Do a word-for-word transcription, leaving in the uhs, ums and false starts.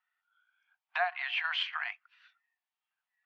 That is your strength.